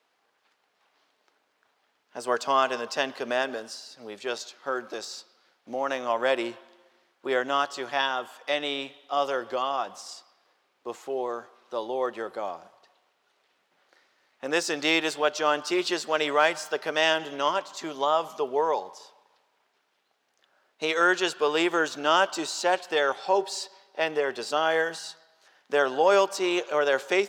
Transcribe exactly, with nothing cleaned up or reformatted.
As we're taught in the Ten Commandments, and we've just heard this morning already, we are not to have any other gods before the Lord your God. And this indeed is what John teaches when he writes the command not to love the world. He urges believers not to set their hopes and their desires, their loyalty or their faith